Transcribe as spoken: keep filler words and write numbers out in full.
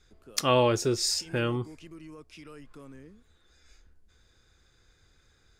Oh, is this him?